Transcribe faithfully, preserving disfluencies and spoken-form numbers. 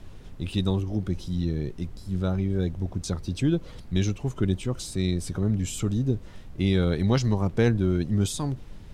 et qui est dans ce groupe et qui, euh, et qui va arriver avec beaucoup de certitude. Mais je trouve que les Turcs, c'est, c'est quand même du solide. Et, euh, et moi, je me rappelle, de, il me semble